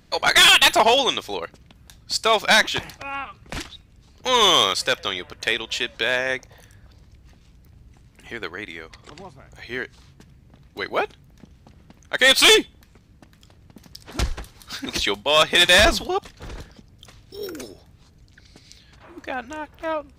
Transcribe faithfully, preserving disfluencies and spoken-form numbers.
Oh my god, that's a hole in the floor. Stealth action. Uh, stepped on your potato chip bag. I hear the radio. What was that? I hear it. Wait, what? I can't see! It's your bald-headed ass whoop. Ooh. You got knocked out.